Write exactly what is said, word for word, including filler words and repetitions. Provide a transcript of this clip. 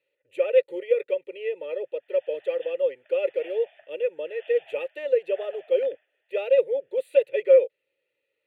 જ્યારે કુરિયર કંપનીએ મારો પત્ર પહોંચાડવાનો ઇનકાર કર્યો અને મને તે જાતે લઈ જવાનું કહ્યું, ત્યારે હું ગુસ્સે થઈ ગયો.